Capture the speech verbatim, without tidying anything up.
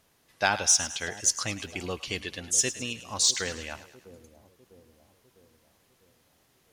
Data Centre is claimed to be located in Sydney, Australia.